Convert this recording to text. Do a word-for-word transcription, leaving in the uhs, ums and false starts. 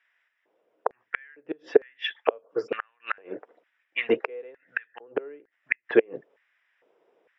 Compared usage of snow line, indicating the boundary between